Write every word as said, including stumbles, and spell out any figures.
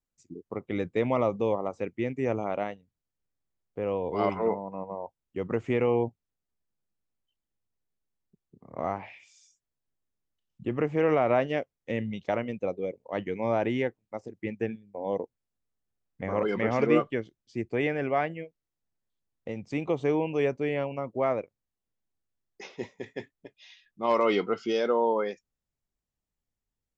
porque le temo a las dos, a las serpientes y a las arañas. Pero, uy, Wow. no, no, no. Yo prefiero, ay, yo prefiero la araña en mi cara mientras duermo. Ay, yo no daría con una serpiente en el inodoro. Mejor, Bueno, yo mejor prefiero la, dicho, si estoy en el baño, en cinco segundos ya estoy a una cuadra. no, bro, yo prefiero